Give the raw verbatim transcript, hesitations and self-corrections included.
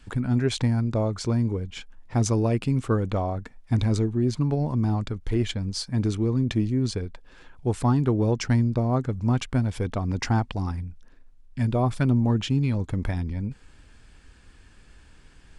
who can understand dogs' language, has a liking for a dog, and has a reasonable amount of patience and is willing to use it, will find a well-trained dog of much benefit on the trap line, and often a more genial companion